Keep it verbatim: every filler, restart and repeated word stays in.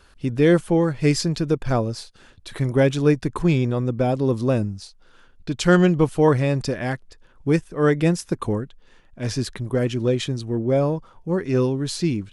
He therefore hastened to the palace to congratulate the queen on the battle of Lens, determined beforehand to act with or against the court, as his congratulations were well or ill received.